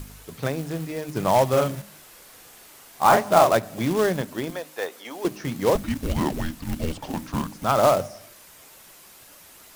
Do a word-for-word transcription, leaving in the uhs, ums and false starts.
the Plains Indians and all them, I thought like we were in agreement that you would treat your people that way through those contracts, not us.